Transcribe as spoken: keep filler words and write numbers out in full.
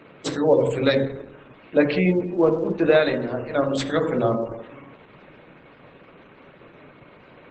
iskaga wada filayn laakiin waan u dadaalaynaa inaan iskaga filaano